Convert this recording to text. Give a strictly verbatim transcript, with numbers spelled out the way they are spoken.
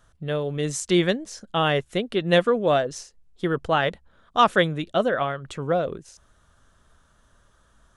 "No, Miz Stevens, I think it never was," he replied, offering the other arm to Rose.